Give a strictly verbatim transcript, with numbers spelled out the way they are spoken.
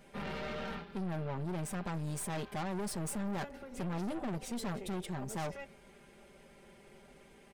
英女王伊麗莎白二世九十一歲生日，成為英國歷史上最長壽